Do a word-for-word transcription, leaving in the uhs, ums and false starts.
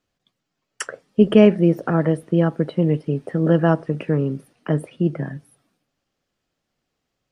He gave these artists the opportunity to live out their dreams as he does.